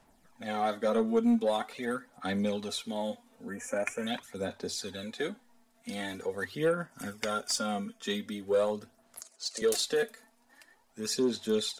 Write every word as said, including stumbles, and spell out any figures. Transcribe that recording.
Now I've got a wooden block here. I milled a small recess in it for that to sit into. And over here I've got some J B Weld steel stick. This is just